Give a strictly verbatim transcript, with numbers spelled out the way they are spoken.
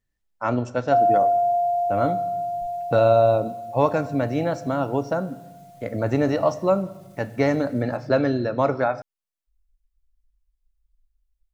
عنده مشكله في بيعه. تمام. فهو كان في مدينه اسمها غوثام. يعني المدينه دي اصلا كانت جايه من افلام المارفل.